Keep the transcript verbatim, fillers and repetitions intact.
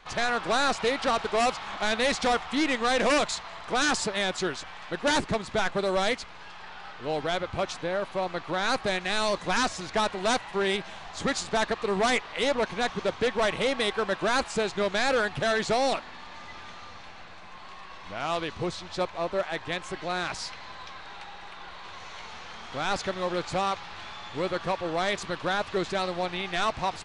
Tanner Glass, they drop the gloves, and they start feeding right hooks. Glass answers. McGrath comes back with a right. A little rabbit punch there from McGrath, and now Glass has got the left free, switches back up to the right, able to connect with a big right haymaker. McGrath says no matter and carries on. Now they push each other against the glass. Glass coming over the top with a couple rights. McGrath goes down to one knee, now pops